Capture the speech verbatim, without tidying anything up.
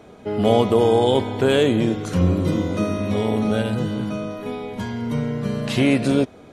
戻ってゆくのね気づ